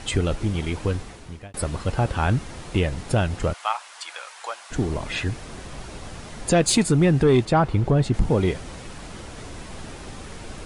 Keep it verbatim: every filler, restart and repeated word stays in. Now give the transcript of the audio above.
娶了逼你离婚，你该怎么和他谈？点赞转发，记得关注老师。在妻子面对家庭关系破裂